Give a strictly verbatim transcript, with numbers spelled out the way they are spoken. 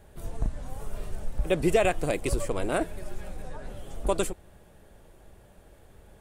এটা ভিজায় রাখতে হয় কিছু সময় না? কত সময়?